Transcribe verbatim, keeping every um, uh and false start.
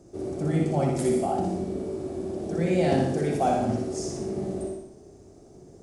three point three five. three and thirty-five hundredths.